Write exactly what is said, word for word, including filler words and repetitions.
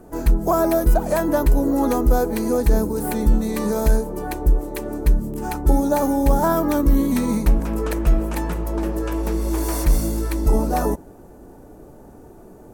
Walo sayanda kumulomba biyoja kusini Ula huwa mami Ula